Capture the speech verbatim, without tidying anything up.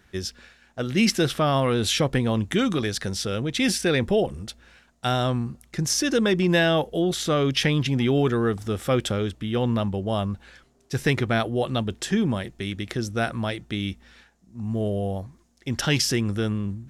is, at least as far as shopping on Google is concerned, which is still important, um, consider maybe now also changing the order of the photos beyond number one to think about what number two might be, because that might be more enticing than